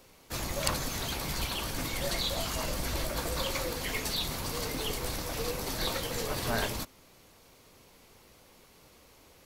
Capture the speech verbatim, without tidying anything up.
Man.